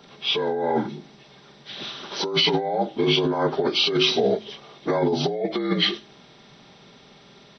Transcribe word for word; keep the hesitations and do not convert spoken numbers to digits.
So, um, first of all, this is a nine point six volt. Now the voltage